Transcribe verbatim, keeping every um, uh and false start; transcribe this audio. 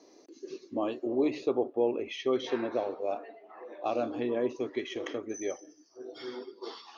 Mae wyth o bobl eisoes yn y ddalfa ar amheuaeth o geisio llofruddio.